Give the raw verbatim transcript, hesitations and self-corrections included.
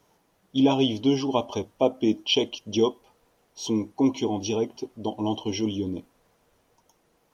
Il arrive deux jours après Pape Cheikh Diop, son concurrent direct dans l'entrejeu lyonnais.